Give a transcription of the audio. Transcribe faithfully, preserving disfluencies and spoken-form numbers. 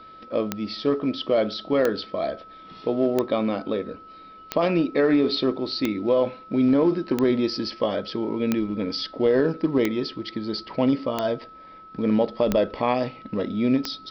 of the circumscribed square is five, but we'll work on that later. Find the area of circle C. Well, we know that the radius is five, so what we're going to do, we're going to square the radius, which gives us twenty-five. We're going to multiply by pi and write units.